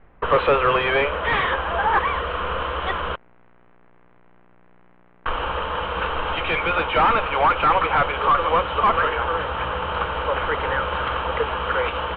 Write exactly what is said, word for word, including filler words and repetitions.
Says they're leaving. You can visit John if you want. John will be happy to talk to us. Talk to you. I'm freaking out. This is great.